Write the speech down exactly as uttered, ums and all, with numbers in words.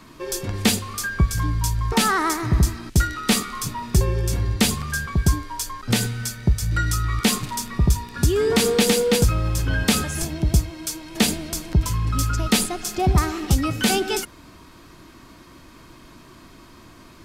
Delight, and you think it's